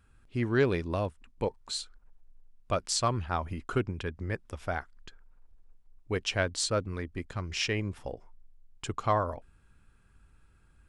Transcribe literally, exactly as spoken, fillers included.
He really loved books, but somehow he couldn't admit the fact, which had suddenly become shameful to Carl.